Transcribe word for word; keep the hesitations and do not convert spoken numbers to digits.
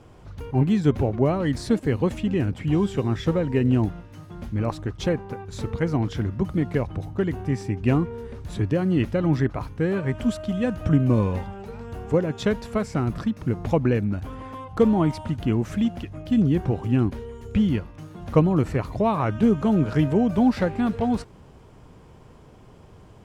En guise de pourboire, il se fait refiler un tuyau sur un cheval gagnant. Mais lorsque Chet se présente chez le bookmaker pour collecter ses gains, ce dernier est allongé par terre et tout ce qu'il y a de plus mort. Voilà Chet face à un triple problème. Comment expliquer aux flics qu'il n'y est pour rien? Pire, comment le faire croire à deux gangs rivaux dont chacun pense